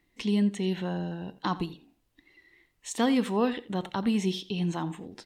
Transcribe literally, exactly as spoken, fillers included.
cliënt even Abby. Stel je voor dat Abby zich eenzaam voelt.